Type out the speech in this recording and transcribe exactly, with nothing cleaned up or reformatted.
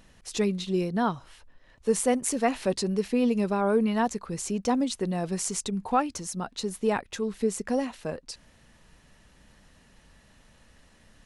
Strangely enough, the sense of effort and the feeling of our own inadequacy damage the nervous system quite as much as the actual physical effort.